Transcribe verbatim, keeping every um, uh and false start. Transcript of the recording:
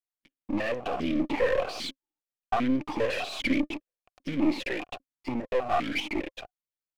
Magdalene Terrace, on Cliff Street, Dean Street, in Elm Street.